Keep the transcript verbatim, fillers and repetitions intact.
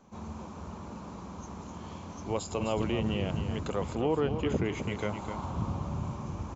восстановление микрофлоры кишечника